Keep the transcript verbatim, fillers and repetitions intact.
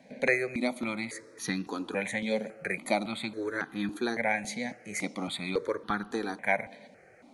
predio Miraflores se encontró al señor Ricardo Segura en flagrancia y se procedió por parte de la C A R